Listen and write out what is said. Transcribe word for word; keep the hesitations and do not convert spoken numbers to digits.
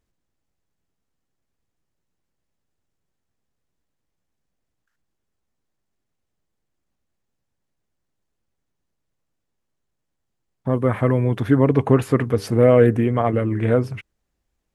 برضه حلو موت. وفي برضه كورسر بس ده اي دي ام على الجهاز.